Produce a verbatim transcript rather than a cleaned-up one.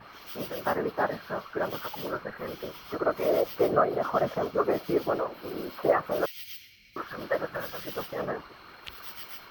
intentar evitar esos grandes acúmulos de gente. Yo creo que, que no hay mejor ejemplo que decir, bueno, qué hacen los ayuntamientos en estas situaciones.